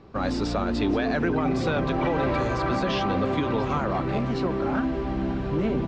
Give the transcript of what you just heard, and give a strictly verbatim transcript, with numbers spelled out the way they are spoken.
society where everyone served according to his position in the feudal hierarchy.